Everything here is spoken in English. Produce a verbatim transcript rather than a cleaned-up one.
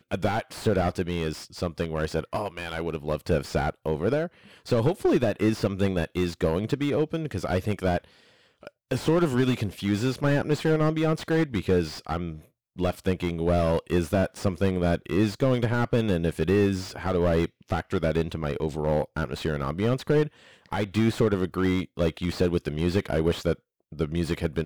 that stood out to me as something where I said, oh man, I would have loved to have sat over there. So hopefully that is something that is going to be open, because I think that it sort of really confuses my atmosphere and ambiance grade, because I'm left thinking, well, is that something that is going to happen? And if it is, how do I factor that into my overall atmosphere and ambiance grade? I do sort of agree, like you said, with the music. I wish that the music had been